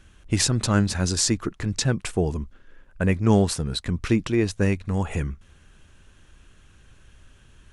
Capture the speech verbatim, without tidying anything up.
He sometimes has a secret contempt for them and ignores them as completely as they ignore him.